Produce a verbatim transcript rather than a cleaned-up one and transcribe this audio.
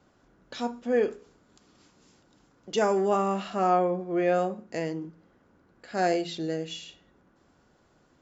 Kapil Jawaharlal and Kailash